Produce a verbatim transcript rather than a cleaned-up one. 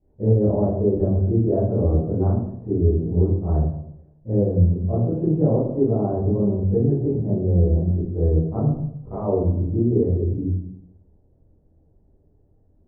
øh, og at øh, der måske ikke er så, så langt til, til målstregen. Øh, og så synes jeg også, det var, det var nogle spændende ting, han, øh, han fik øh, fremdraget i det, øh, i